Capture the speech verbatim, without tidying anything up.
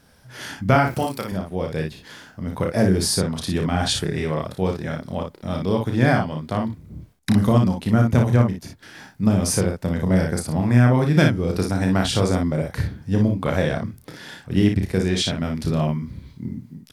Bár pont a minap volt egy, amikor először, most így a másfél év alatt volt ilyen, olyan dolog, hogy elmondtam, amikor annól kimentem, hogy amit nagyon szerettem, amikor megérkeztem Angliába, hogy nem üvöltöznek egymással az emberek, így a munkahelyem, hogy építkezésem, nem tudom,